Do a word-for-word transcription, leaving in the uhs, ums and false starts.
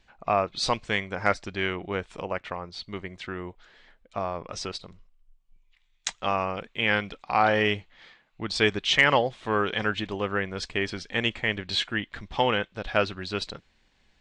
uh, something that has to do with electrons moving through uh, a system. Uh, and I would say the channel for energy delivery in this case is any kind of discrete component that has a resistant.